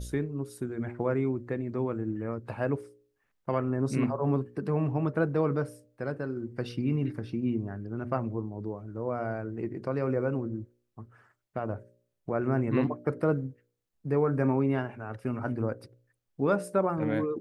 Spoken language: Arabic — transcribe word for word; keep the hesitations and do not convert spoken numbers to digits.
نصين، نص محوري والتاني دول اللي هو التحالف. طبعا نص امم محوري هم هم هم ثلاث دول بس، ثلاثة الفاشيين الفاشيين يعني اللي أنا فاهمه في الموضوع، اللي هو إيطاليا واليابان وال بتاع ده وألمانيا، اللي هم امم أكتر ثلاث دول دمويين يعني إحنا عارفينهم لحد دلوقتي. وبس طبعا. تمام.